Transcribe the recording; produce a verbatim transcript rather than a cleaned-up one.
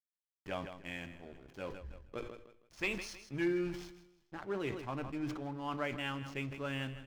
Dunk and Holder. So, but Saints news, not really a ton of news going on right now in Saints land.